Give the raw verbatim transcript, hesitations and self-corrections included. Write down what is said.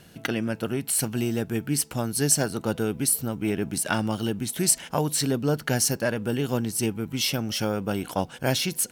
კლიმატური ცვლილებების ფონზე საზოგადოების ცნობიერების ამაღლებისთვის აუცილებლად გასატარებელი ღონისძიებების შემუშავება იყო, რაშიც